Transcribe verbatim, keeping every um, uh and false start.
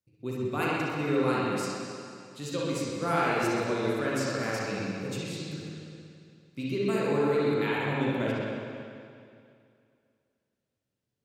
with bite-to-clear alignments. Just don't be surprised if all your friends start asking, what's your secret? Begin by ordering your at-home impression.